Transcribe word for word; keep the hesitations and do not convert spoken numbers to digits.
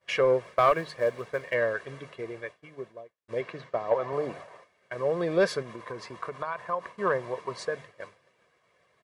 Chauve bowed his head with an air indicating that he would like to make his bow and leave, and only listened because he could not help hearing what was said to him.